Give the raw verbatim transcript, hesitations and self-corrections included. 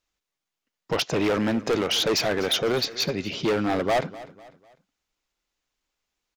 Posteriormente los seis agresores se dirigieron al bar.